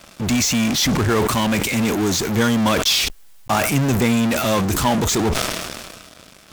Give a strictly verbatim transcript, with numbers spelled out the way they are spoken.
D C superhero comic, and it was very much uh, in the vein of the comic books that were